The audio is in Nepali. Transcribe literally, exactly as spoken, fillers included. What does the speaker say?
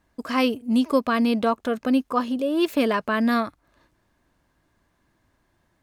उखाइ निको पार्ने डाक्टर पनि कहिल्यै फेला पार्न